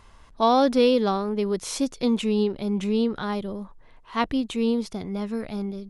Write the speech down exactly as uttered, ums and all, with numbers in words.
All day long they would sit and dream and dream idle, happy dreams that never ended.